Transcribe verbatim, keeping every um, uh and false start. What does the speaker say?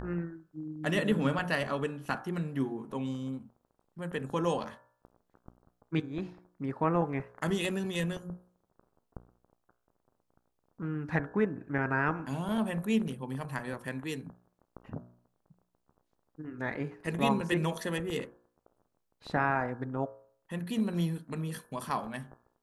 อือันนี้อันนี้ผมไม่มั่นใจเอาเป็นสัตว์ที่มันอยู่ตรงที่มันเป็นขั้วโลกอ่ะหมีหมีขั้วโลกไงอ่ะมีอีกอันนึงมีอีกอันนึงอืมเพนกวินแมวน้อ่าเพนกวินนี่ผมมีคำถามเกี่ยวกับเพนกวินำอืมไหนเพนกวินมันเป็นลองสินกใช่ไหมพี่ใช่เป็นนกเพนกวินมันมีมันมีหัวเข่าไหม